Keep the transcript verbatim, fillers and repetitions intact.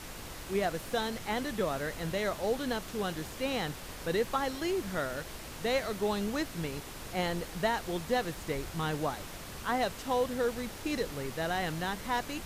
We have a son and a daughter, and they are old enough to understand, but if I leave her, they are going with me, and that will devastate my wife. I have told her repeatedly that I am not happy